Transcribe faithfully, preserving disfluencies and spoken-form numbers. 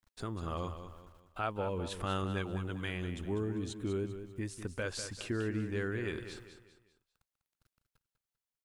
Somehow, I've always found that when a man's word is good, it's the best security there is.